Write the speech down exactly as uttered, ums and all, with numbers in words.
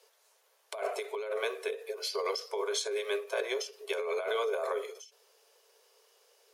particularmente en suelos pobres sedimentarios y a lo largo de arroyos.